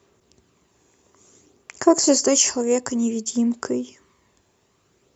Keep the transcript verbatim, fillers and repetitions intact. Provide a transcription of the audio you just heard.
как создать человека невидимкой